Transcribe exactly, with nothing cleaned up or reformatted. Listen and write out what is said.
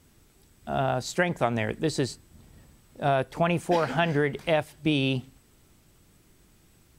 uh, strength on there. This is uh, twenty-four hundred F B